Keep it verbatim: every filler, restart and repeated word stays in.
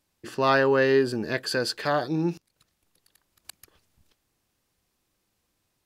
flyaways and excess cotton.